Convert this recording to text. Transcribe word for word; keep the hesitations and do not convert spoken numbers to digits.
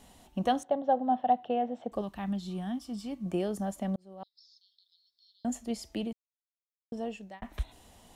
Então, se temos alguma fraqueza, se colocarmos diante de Deus, nós temos o alcance do Espírito para nos ajudar